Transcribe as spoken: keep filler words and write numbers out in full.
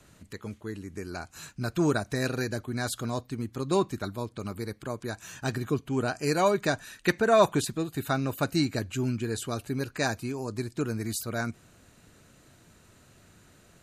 con quelli della natura, terre da cui nascono ottimi prodotti, talvolta una vera e propria agricoltura eroica, che però questi prodotti fanno fatica a giungere su altri mercati o addirittura nei ristoranti